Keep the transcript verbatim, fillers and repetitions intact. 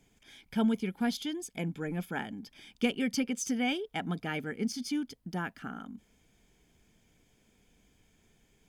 Come with your questions and bring a friend. Get your tickets today at MacGyver Institute dot com.